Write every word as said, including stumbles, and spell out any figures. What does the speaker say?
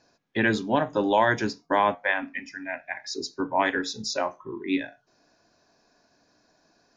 It is one of the largest broadband internet access providers in South Korea.